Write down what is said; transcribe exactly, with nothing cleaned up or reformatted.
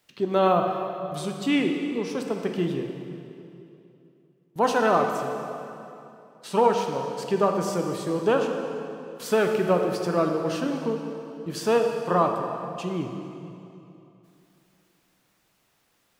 Тільки на взутті, ну, щось там таке є. Ваша реакція. Срочно скидати з себе всю одежу, все кидати в стиральну машинку і все прати. Чи ні?